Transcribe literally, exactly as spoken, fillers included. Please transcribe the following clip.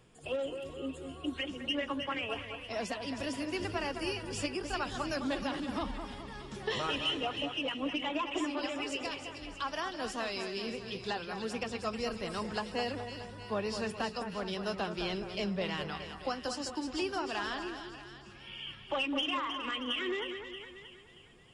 Eh, imprescindible como con ella. Eh, o sea, imprescindible para ti seguir trabajando en verano. Vale. Sí, yo que sí, la música ya es que no puede vivir. Abraham no sabe vivir y claro, la música se convierte en un placer, por eso está componiendo también en verano. ¿Cuántos has cumplido, Abraham? Pues mira, mañana